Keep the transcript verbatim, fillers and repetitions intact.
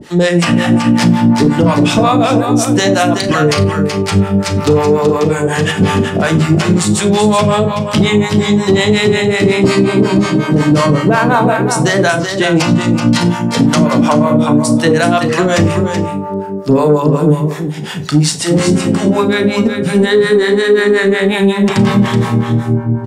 Make with all the hearts that I break, Lord, I used to walk in and all the lives that I changed, and all the hearts that I break, Lord, please take away the pain.